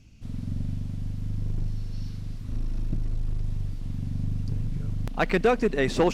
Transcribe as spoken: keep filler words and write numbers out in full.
I conducted a social